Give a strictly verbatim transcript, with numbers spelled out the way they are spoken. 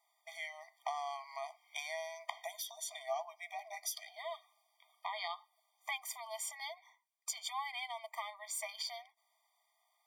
here. Um, and thanks for listening, y'all. We'll be back next week. Yeah. Bye, y'all. Thanks for listening. To join in on the conversation,